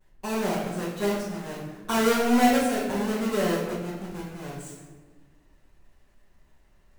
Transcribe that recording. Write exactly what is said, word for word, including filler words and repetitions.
Elect, gentlemen, I will never set the living earth in your place.